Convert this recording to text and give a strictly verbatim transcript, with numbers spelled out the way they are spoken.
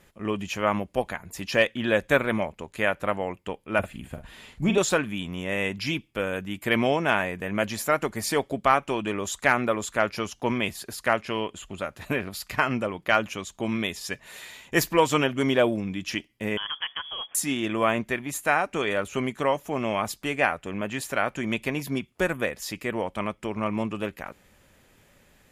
lo dicevamo poc'anzi, c'è il terremoto che ha travolto la FIFA. Guido Salvini è G I P di Cremona ed è il magistrato che si è occupato dello scandalo calcio scommesse, scalcio, scusate, dello scandalo calcio scommesse esploso nel duemilaundici. E sì, lo ha intervistato e al suo microfono ha spiegato il magistrato i meccanismi perversi che ruotano attorno al mondo del calcio.